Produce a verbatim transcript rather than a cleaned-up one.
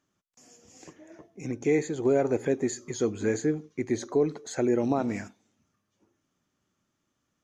In cases where the fetish is obsessive, it is called saliromania.